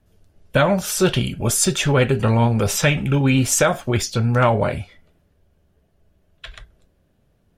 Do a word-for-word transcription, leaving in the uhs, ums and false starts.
Bell City was situated along the Saint Louis Southwestern Railway.